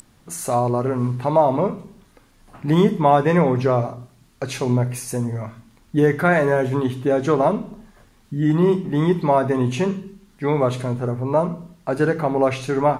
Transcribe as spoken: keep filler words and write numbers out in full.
sahaların tamamı lignit madeni ocağı açılmak isteniyor. Y K Enerji'nin ihtiyacı olan yeni lignit madeni için Cumhurbaşkanı tarafından acele kamulaştırma